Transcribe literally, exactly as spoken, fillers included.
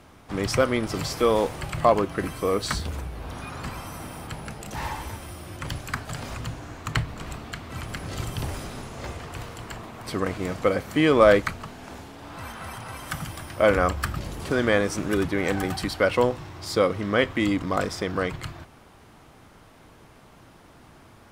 me, so that means I'm still probably pretty close. To ranking up, but I feel like, I don't know, Killing Man isn't really doing anything too special, so he might be my same rank.